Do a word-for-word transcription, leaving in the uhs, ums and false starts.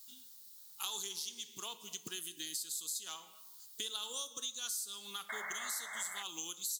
ao regime próprio de previdência social, pela obrigação na cobrança dos valores